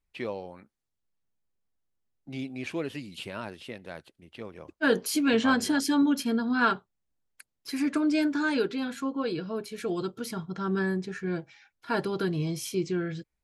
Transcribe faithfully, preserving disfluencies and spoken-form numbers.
就你你说的是以前还是现在？你舅舅呃，基本上像像目前的话，其实中间他有这样说过以后，其实我都不想和他们就是太多的联系，就是